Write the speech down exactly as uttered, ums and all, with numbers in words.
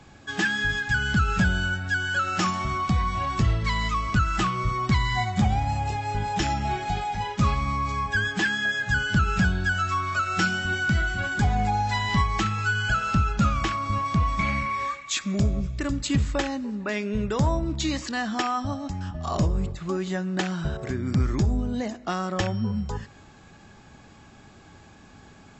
ជា fan បែងដងជាស្នេហាឲ្យធ្វើយ៉ាងណាឬរួលះអារម្មណ៍